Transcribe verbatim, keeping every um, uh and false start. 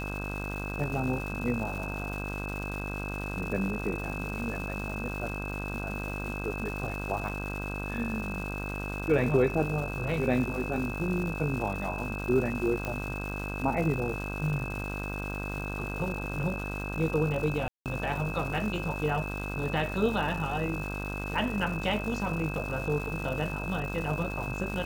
Tesla một, nhưng mà mình gần như kể cả những người đánh ngon nhất sân đánh cược đấy khỏe quá, cứ đánh cuối sân thôi, cứ đánh cuối sân, không sân vỏ nhỏ, cứ đánh cuối sân mãi thì thôi. Ừ. Cũng đúng, cũng đúng. Như tôi này bây giờ người ta không cần đánh kỹ thuật gì đâu, người ta cứ mà họ đánh năm trái cuối sân liên tục là tôi cũng tự đánh hỏng rồi, chứ đâu có còn sức nữa